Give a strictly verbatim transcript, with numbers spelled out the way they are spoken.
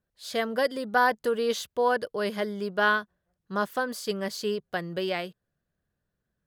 ꯁꯦꯝꯒꯠꯂꯤꯕ tourist spot ꯑꯣꯏꯍꯜꯂꯤꯕ ꯃꯐꯝꯁꯤꯡ ꯑꯁꯤ ꯄꯟꯕ ꯌꯥꯏ꯫